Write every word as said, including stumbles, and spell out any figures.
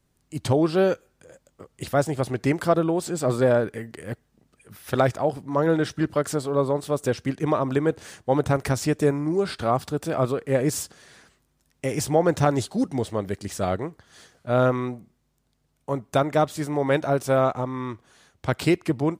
Itoje, ich weiß nicht, was mit dem gerade los ist, also der er, vielleicht auch mangelnde Spielpraxis oder sonst was, der spielt immer am Limit. Momentan kassiert der nur Straftritte, also er ist, er ist momentan nicht gut, muss man wirklich sagen. Ähm, und dann gab es diesen Moment, als er am Paket gebunden